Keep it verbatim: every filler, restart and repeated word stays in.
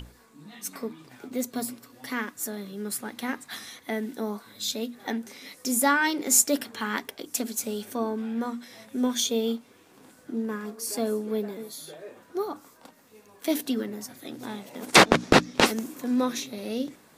it's called, this person's called Cat, so he must like cats, um, or she. Um, design a sticker pack activity for Mo Moshi Magso winners. What? fifty winners, I think. I have no idea. Um, for Moshi